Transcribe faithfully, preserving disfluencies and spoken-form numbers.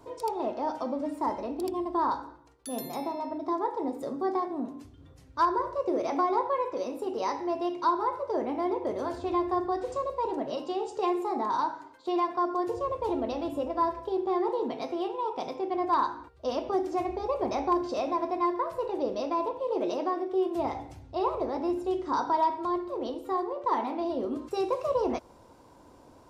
චැනලයට ඔබව සාදරයෙන් පිළිගන්නවා. මෙන්න දැන් ලැබෙන තවත් උණුසුම් පොතක්. අමාත්‍ය ධූර බලාපොරොත්තුවෙන් සිටියත් මෙතෙක් අමාත්‍ය ධූර නොලැබුණු ශ්‍රී ලංකා පොදු ජන පෙරමුණේ ජ්‍යෙෂ්ඨයන් සඳහා ශ්‍රී ලංකා පොදු ජන පෙරමුණ විසින් වගකීම් පැවරීමට තීරණය කර තිබෙනවා. ඒ පොදු ජන පෙරමුණ පක්ෂය නැවත නගා සිටුවීමේ වැඩපිළිවෙලේ වගකීමය. ඒ අනුව දිස්ත්‍රික් හා පළාත් මට්ටමින් සංවිධාන මෙහෙයුම් සිදු කිරීම